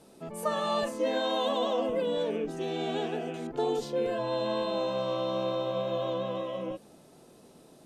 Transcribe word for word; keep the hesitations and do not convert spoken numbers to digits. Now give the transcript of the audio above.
洒向人间都是爱。